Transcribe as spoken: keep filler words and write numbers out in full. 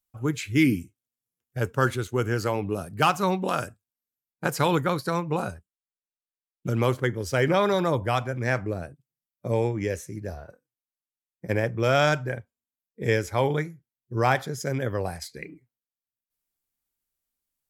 which he hath purchased with his own blood. God's own blood. That's Holy Ghost's own blood. But most people say, no, no, no, God doesn't have blood. Oh, yes, he does. And that blood is holy, righteous, and everlasting.